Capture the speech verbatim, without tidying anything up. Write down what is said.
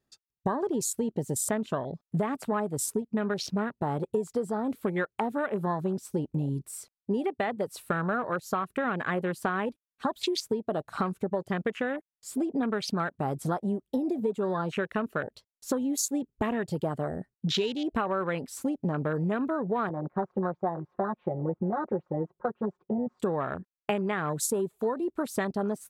Quality sleep is essential. That's why the Sleep Number Smart Bed is designed for your ever-evolving sleep needs. Need a bed that's firmer or softer on either side? Helps you sleep at a comfortable temperature? Sleep Number Smart Beds let you individualize your comfort, so you sleep better together. J D Power ranks Sleep Number number one in customer satisfaction with mattresses purchased in-store. And now save forty percent on the Sleep